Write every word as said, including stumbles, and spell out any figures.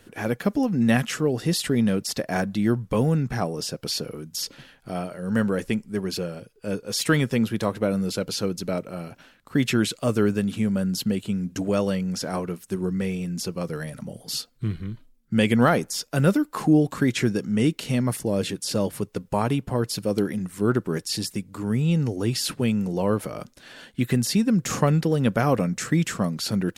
had a couple of natural history notes to add to your Bone Palace episodes. Uh, I remember, I think there was a, a, a string of things we talked about in those episodes about uh, creatures other than humans making dwellings out of the remains of other animals. Mm-hmm. Megan writes, another cool creature that may camouflage itself with the body parts of other invertebrates is the green lacewing larva. You can see them trundling about on tree trunks under